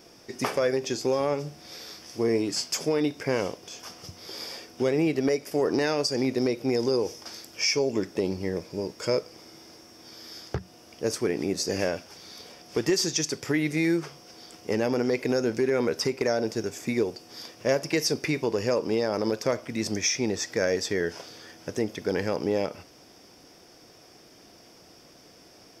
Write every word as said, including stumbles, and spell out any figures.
fifty-five inches long, weighs twenty pounds. What I need to make for it now is I need to make me a little shoulder thing here, a little cup. That's what it needs to have. But this is just a preview, and I'm going to make another video. I'm going to take it out into the field. I have to get some people to help me out. I'm going to talk to these machinist guys here. I think they're going to help me out.